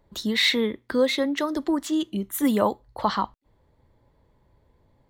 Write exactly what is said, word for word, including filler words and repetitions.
题是歌声中的不羁与自由（括号